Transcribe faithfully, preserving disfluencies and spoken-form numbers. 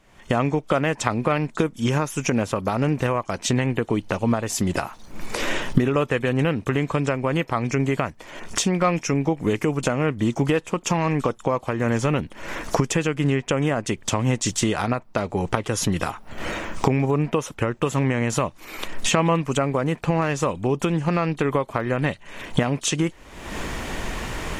양국 간의 장관급 이하 수준에서 많은 대화가 진행되고 있다고 말했습니다. 밀러 대변인은 블링컨 장관이 방중 기간 친강 중국 외교부장을 미국에 초청한 것과 관련해서는 구체적인 일정이 아직 정해지지 않았다고 밝혔습니다. 국무부는 또 별도 성명에서 셔먼 부장관이 통화에서 모든 현안들과 관련해 양측이